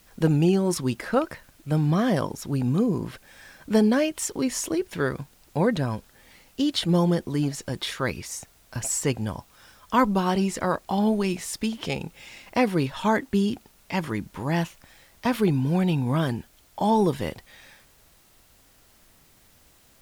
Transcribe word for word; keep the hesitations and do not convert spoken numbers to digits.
The meals we cook, the miles we move, the nights we sleep through, or don't. Each moment leaves a trace, a signal. Our bodies are always speaking. Every heartbeat, every breath, every morning run, all of it.